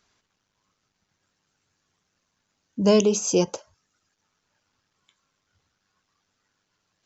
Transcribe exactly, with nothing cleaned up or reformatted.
Делисет